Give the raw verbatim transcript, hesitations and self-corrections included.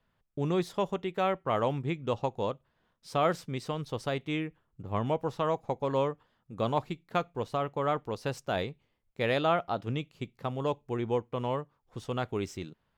ঊনৈছশ শতিকাৰ প্ৰাৰম্ভিক দশকত চাৰ্চ মিছন ছ'চাইটিৰ ধৰ্মপ্ৰচাৰকসকলৰ গণশিক্ষাক প্ৰচাৰ কৰাৰ প্ৰচেষ্টাই কেৰালাৰ আধুনিক শিক্ষামূলক পৰিৱৰ্তনৰ সূচনা কৰিছিল।